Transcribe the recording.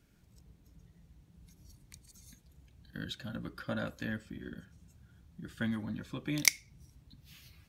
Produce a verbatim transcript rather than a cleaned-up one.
There's kind of a cutout there for your, your finger when you're flipping it.